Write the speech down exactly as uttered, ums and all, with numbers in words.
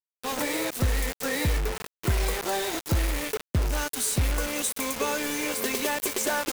Please, please, please, please, please, please. Not too serious, тобою, если я тебя